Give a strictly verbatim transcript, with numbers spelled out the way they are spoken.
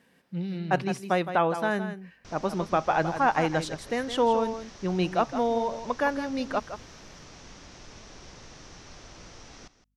Mm. At least five thousand. Tapos magpapaano ka, eyelash extension, yung makeup mo. Magkano yung makeup?